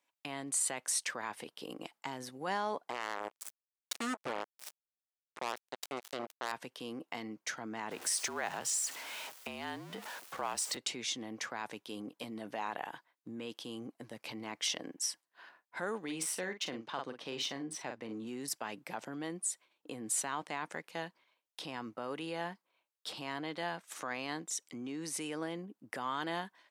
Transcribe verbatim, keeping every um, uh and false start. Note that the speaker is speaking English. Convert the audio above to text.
and sex trafficking, as well as prostitution, trafficking, and traumatic stress, and prostitution and trafficking in Nevada, making the connections. Her research and publications have been used by governments in South Africa, Cambodia, Canada, France, New Zealand, Ghana,